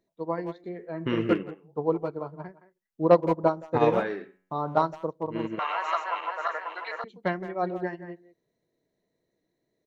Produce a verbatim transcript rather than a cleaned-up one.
तो भाई उसके एंट्री पर हम्म। ढोल बजवाना है, पूरा ग्रुप डांस हाँ करेगा। भाई। हाँ, डांस परफॉर्मेंस हम्म। करना है, सब कुछ फैमिली वाले भी आएंगे।